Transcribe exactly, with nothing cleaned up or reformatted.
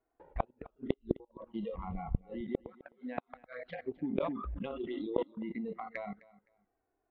Tidak haram. Jadi dia artinya pakai buku dah, dah lebih luas di kena pakai.